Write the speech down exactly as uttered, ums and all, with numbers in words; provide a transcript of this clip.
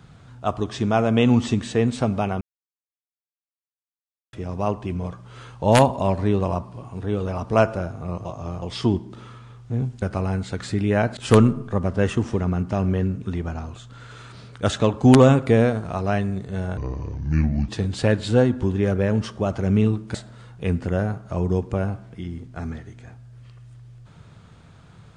aproximadament uns cinc-cents se'n van anar al Baltimore o al riu de la, el riu de la Plata, al, al sud. Eh? Catalans exiliats són, repeteixo, fonamentalment liberals. Es calcula que a l'any eh, mil vuit-cents setze hi podria haver uns quatre mil entre Europa i Amèrica.